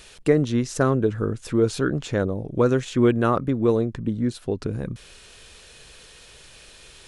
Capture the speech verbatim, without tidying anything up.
Genji sounded her through a certain channel whether she would not be willing to be useful to him.